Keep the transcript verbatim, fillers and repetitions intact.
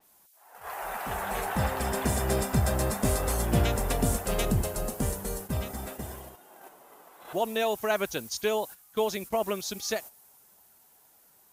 one nil for Everton, still causing problems, some set